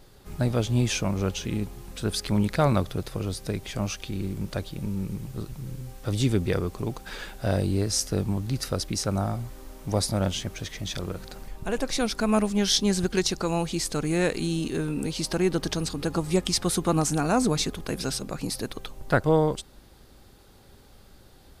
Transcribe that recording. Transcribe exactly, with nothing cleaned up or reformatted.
Najważniejszą rzecz i przede wszystkim unikalną, które tworzę z tej książki, taki prawdziwy biały kruk, jest modlitwa spisana własnoręcznie przez księcia Albrechta. Ale ta książka ma również niezwykle ciekawą historię i y, historię dotyczącą tego, w jaki sposób ona znalazła się tutaj w zasobach Instytutu. Tak, po